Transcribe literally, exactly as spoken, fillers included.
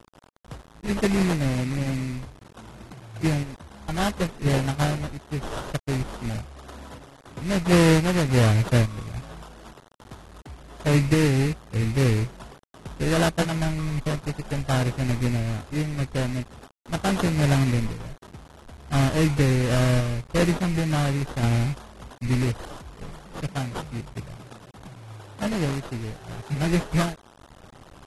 Yung sabihin mo na yun, yung, yung amount of air na kaya ma-exist sa face mo, medyo nagagawa ka, di ba? Per day, per day. So, wala pa namang scientific comparison na ginawa. Yung nag-comment, napansin mo lang din, di ba? Uh, all day, uh, pwede kang bumari sa bilis, sa fun sleep, di ba? Ano yun, sige. Nag-is